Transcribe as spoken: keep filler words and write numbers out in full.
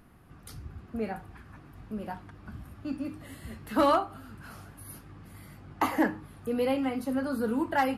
मेरा मेरा तो ये मेरा इन्वेंशन है, तो जरूर ट्राई